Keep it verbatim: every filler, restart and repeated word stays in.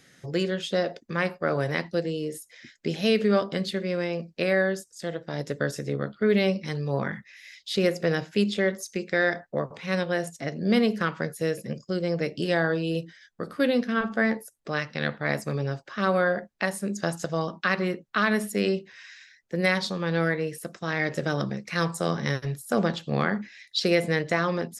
leadership, micro inequities, behavioral interviewing, A I R S, certified diversity recruiting, and more. She has been a featured speaker or panelist at many conferences, including the E R E Recruiting Conference, Black Enterprise Women of Power, Essence Festival, Odyssey, the National Minority Supplier Development Council, and so much more. She is an endowment